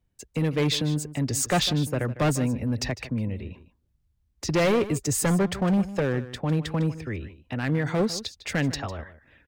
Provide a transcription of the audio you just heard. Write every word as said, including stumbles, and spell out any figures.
innovations, and discussions that are buzzing in the tech community. Today is December twenty-third, twenty twenty-three, and I'm your host, Trend Teller,